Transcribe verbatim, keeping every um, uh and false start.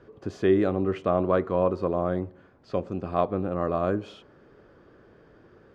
to see and understand why God is allowing something to happen in our lives.